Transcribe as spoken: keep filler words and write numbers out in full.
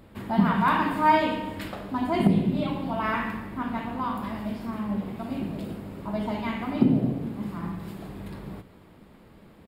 แต่ถามว่ามันใช่มันใช่สิ่งที่องค์โมระทำการทดลองไหมมันไม่ใช่ก็ไม่ถูกเอาไปใช้งานก็ไม่ถูก